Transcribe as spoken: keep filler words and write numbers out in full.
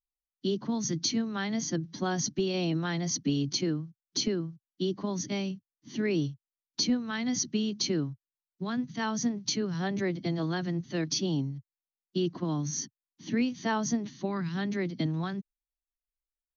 equals a two minus a plus b a minus b two, two, equals a, three, two minus b two, one thousand two hundred eleven thirteen, equals three thousand four hundred one.